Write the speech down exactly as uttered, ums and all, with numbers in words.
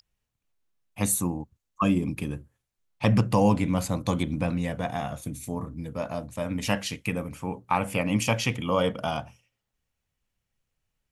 تحسه قيم كده. بحب الطواجن مثلا، طاجن بامية بقى في الفرن بقى، فاهم، مشكشك كده من فوق، عارف يعني ايه مشكشك؟ اللي هو يبقى